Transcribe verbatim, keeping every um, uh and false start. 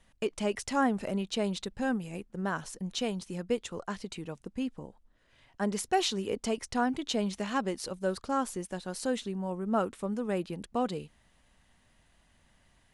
It takes time for any change to permeate the mass and change the habitual attitude of the people. And especially it takes time to change the habits of those classes that are socially more remote from the radiant body.